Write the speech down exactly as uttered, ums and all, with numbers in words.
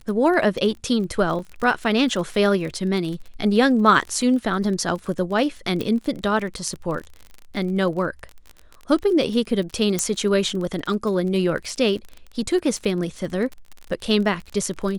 The War of eighteen twelve brought financial failure to many, and young Mott soon found himself with a wife and infant daughter to support, and no work. Hoping that he could obtain a situation with an uncle in New York State, he took his family thither, but came back disappointed.